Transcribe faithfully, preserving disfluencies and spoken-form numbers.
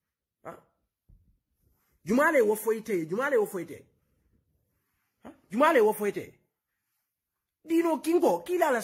ah jumale wo foite jumale wo foite ah jumale wo foite dino kingo kila la